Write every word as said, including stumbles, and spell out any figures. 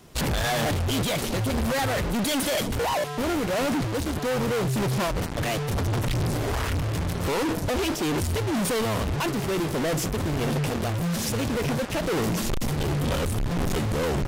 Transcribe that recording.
Eject! It's taking forever! You jinxed it! Whatever, dog. Let's just go over there and see what's poppin'. Okay. Cool? Oh, hey, team. It's taking so long. I'm just waiting for Red Sticking here to come back so they can make a good pepperoni. Left. They go.